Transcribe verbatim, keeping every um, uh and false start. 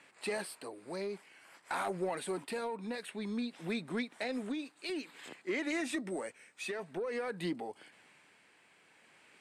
just the way I want it. So until next we meet, we greet, and we eat. It is your boy, Chef Boyardee.